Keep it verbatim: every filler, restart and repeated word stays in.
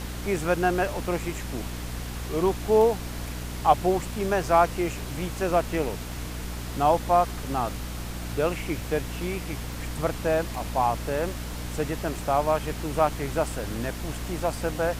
Zvedneme o trošičku ruku a pouštíme zátěž více za tělo. Naopak na delších terčích, čtvrtém a pátém, se dětem stává, že tu zátěž zase nepustí za sebe